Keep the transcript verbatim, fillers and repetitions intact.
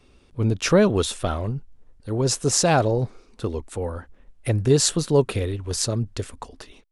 When the trail was found, there was the saddle to look for, and this was located with some difficulty.